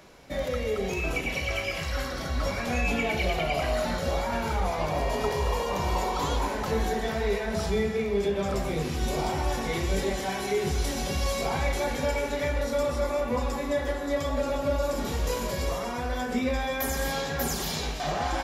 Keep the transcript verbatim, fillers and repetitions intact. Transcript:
Swimming with the dolphin. Wah, itu dia Kandis. Baiklah, kita nantikan bersama-sama. Berarti akan menyambung dalam-dalam. Mana dia?